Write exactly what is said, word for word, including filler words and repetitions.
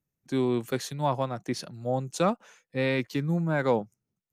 του περσινού αγώνα της Μόντζα ε, και νούμερο